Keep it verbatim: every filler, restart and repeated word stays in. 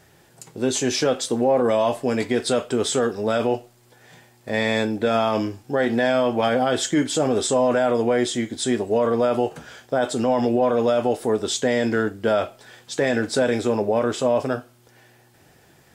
This just shuts the water off when it gets up to a certain level. And um, right now I, I scooped some of the salt out of the way so you can see the water level. That's a normal water level for the standard uh, standard settings on a water softener.